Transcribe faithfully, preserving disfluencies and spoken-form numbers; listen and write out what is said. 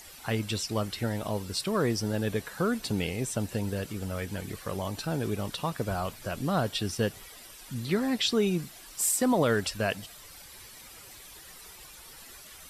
I just loved hearing all of the stories. And then it occurred to me, something that even though I've known you for a long time that we don't talk about that much, is that you're actually similar to that.